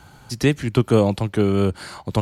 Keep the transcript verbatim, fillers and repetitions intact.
plutôt qu'en tant que en tant